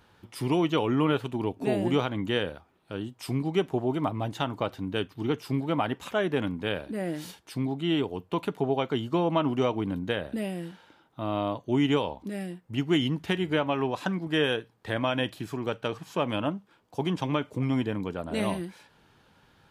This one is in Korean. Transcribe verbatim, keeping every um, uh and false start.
주로 이제 언론에서도 그렇고 네. 우려하는 게 이 중국의 보복이 만만치 않을 것 같은데 우리가 중국에 많이 팔아야 되는데 네. 중국이 어떻게 보복할까 이것만 우려하고 있는데 네. 어, 오히려 네. 미국의 인텔이 그야말로 한국의 대만의 기술을 갖다가 흡수하면은 거긴 정말 공룡이 되는 거잖아요. 네.